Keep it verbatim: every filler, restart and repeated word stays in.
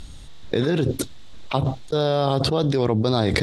قدرت. حتى هتودي وربنا هيكرمك.